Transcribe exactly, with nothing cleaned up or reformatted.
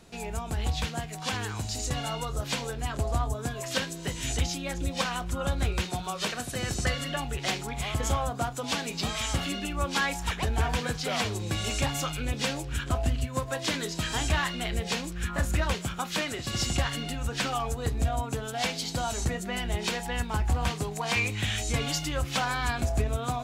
I'ma hit you like a clown. She said I was a fool and that was all well and accepted. Then she asked me why I put her name on my record. I said, baby, don't be angry. It's all about the money, G. If you be real nice, then I will let you hang with me. You got something to do? I'll pick you up at tennis. I ain't got nothing to do. Let's go. I'm finished. She got into the car with no delay. She started ripping and ripping my clothes away. Yeah, you still fine. It's been a long